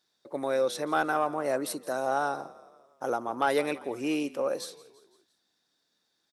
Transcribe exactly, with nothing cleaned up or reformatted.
Como de dos semanas vamos allá a visitar a, a la mamá allá en el Cují y todo eso.